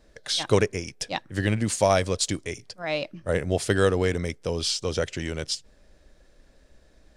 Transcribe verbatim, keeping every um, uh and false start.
Yeah. Go to eight. Yeah. If you're going to do five, let's do eight. Right. Right. And we'll figure out a way to make those, those extra units